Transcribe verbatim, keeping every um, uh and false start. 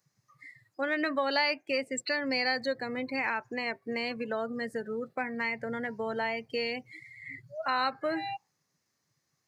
उन्होंने बोला है कि सिस्टर मेरा जो कमेंट है आपने अपने व्लॉग में ज़रूर पढ़ना है। तो उन्होंने बोला है कि आप